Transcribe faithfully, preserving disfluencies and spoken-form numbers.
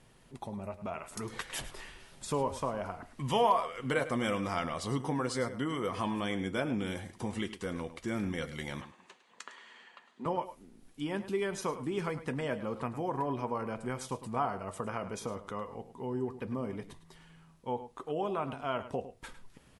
kommer att bära frukt. Så sa jag här. Vad, berätta mer om det här nu. Alltså, hur kommer det sig att du hamnar in i den konflikten och den medlingen? Nå, egentligen så, vi har inte medlat, utan vår roll har varit att vi har stått värdar för det här besöket och, och gjort det möjligt. Och Åland är pop.